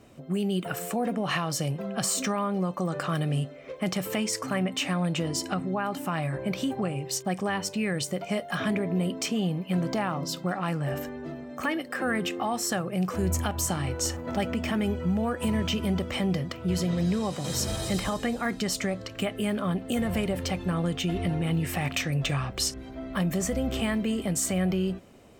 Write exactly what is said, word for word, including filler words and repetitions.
We need affordable housing, a strong local economy, and to face climate challenges of wildfire and heat waves like last year's that hit one hundred eighteen in the Dalles where I live. Climate courage also includes upsides, like becoming more energy independent using renewables and helping our district get in on innovative technology and manufacturing jobs. I'm visiting Canby and Sandy